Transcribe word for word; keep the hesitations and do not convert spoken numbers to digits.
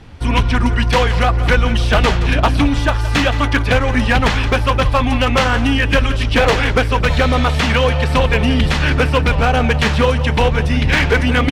اونا که رو بیتای رپ ولو میشنو از اون شخصیت ها که ترورینو بسا بفهمون معنی دل و جیگرو بسا بگم مسیرهایی که ساده نیست بسا ببرم به جایی که وابدی ببینم